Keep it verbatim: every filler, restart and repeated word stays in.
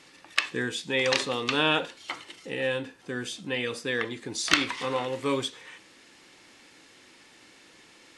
There's nails on that, and there's nails there, and you can see on all of those